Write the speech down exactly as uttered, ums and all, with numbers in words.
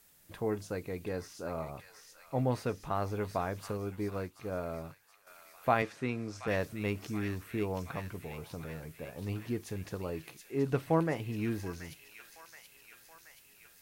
towards like I guess uh almost a positive vibe. So it would be like uh five things that make you feel uncomfortable or something like that. And he gets into like it, the format he uses is